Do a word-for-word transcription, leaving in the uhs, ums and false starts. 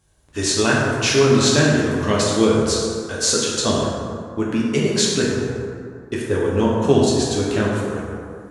This lack of true understanding of Christ's words at such a time would be inexplicable if there were not causes to account for it.